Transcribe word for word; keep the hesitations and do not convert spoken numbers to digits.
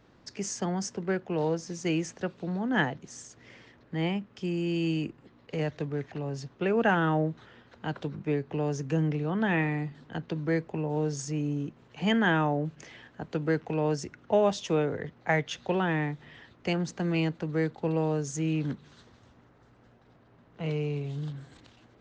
que são as tuberculoses extrapulmonares, né, que é a tuberculose pleural, a tuberculose ganglionar, a tuberculose renal, a tuberculose osteoarticular, temos também a tuberculose é,